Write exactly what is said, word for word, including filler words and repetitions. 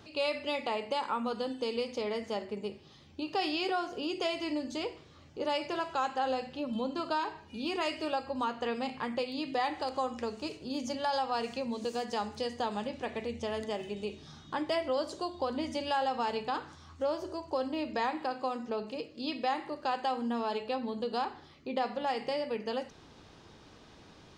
Cabinet అయితే ఆమోదం తెలియచేయడం జరిగింది. ఇక ఈ రోజు ఈ తేదీ నుంచి ఈ రైతుల ఖాతాలకి ముందుగా ఈ రైతులకు మాత్రమే అంటే ఈ బ్యాంక్ అకౌంట్లోకి ఈ జిల్లాల వారికి ముందుగా జమ చేస్తామని ప్రకటించడం జరిగింది. అంటే రోజుకు కొన్ని జిల్లాల వారీగా రోజుకు కొన్ని బ్యాంక్ అకౌంట్లోకి ఈ బ్యాంకు ఖాతా ఉన్న వారికే ముందుగా ఈ డబ్బులు అయితే విడుదల